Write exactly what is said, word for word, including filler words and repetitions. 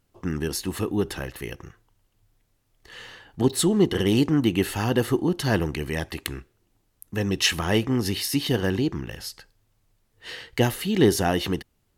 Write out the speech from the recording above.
wirst du verurteilt werden. Wozu mit Reden die Gefahr der Verurteilung gewärtigen, wenn mit Schweigen sich sicherer leben lässt? Gar viele sah ich mit